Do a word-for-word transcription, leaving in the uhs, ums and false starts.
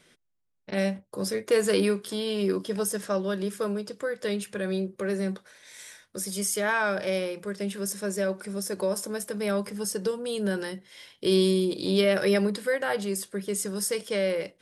É, com certeza. E o que, o que você falou ali foi muito importante para mim. Por exemplo, você disse, ah, é importante você fazer algo que você gosta, mas também algo que você domina, né? E, e, é, e é muito verdade isso, porque se você quer.